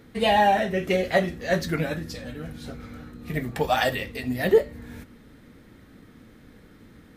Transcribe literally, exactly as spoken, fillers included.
Yeah, the, the edit, Ed's going to edit it anyway, so you can even put that edit in the edit.